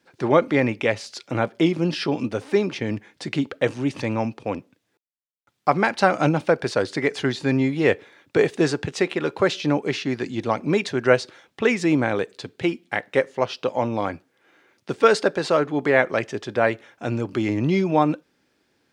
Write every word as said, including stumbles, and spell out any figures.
There won't be any guests, and I've even shortened the theme tune to keep everything on point. I've mapped out enough episodes to get through to the new year, but if there's a particular question or issue that you'd like me to address, please email it to pete at getflushed dot online. The first episode will be out later today, and there'll be a new one